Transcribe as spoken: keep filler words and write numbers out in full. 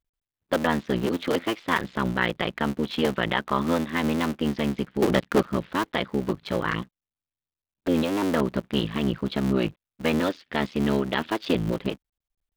Tập đoàn sở hữu chuỗi khách sạn Sòng Bài tại Campuchia và đã có hơn hai mươi năm kinh doanh dịch vụ đặt cược hợp pháp tại khu vực châu Á. Từ những năm đầu thập kỷ hai nghìn không trăm mười, Venus Casino đã phát triển một hệ